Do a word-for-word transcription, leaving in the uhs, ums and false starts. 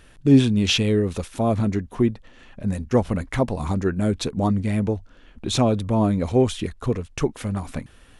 losing your share of the five hundred quid and then dropping a couple of hundred notes at one gamble, besides buying a horse you could have took for nothing.